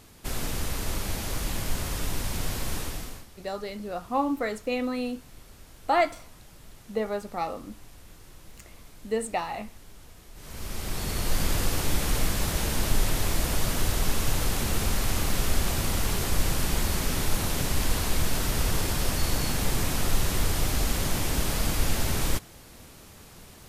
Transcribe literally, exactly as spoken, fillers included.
He built it into a home for his family, but there was a problem. This guy.